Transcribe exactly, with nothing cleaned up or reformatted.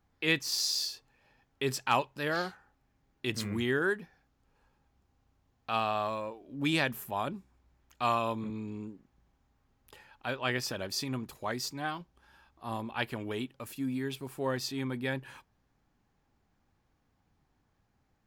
it's it's out there. It's mm. weird. Uh, we had fun. Um, I, like I said, I've seen him twice now. Um, I can wait a few years before I see him again.